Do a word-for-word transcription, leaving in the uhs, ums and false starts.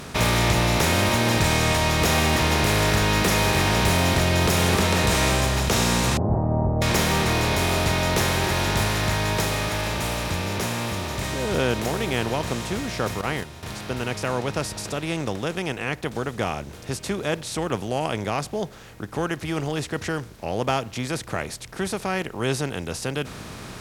Good morning and welcome to Sharper Iron. Spend the next hour with us studying the living and active Word of God, His two-edged sword of law and gospel, recorded for you in Holy Scripture, all about Jesus Christ, crucified, risen, and ascended.